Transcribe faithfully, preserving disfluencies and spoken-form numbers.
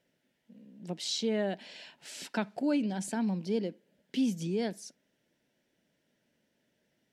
Вообще, в какой на самом деле пиздец.